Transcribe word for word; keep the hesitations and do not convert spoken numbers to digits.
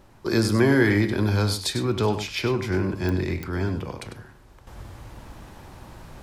is married and has two adult children and a granddaughter.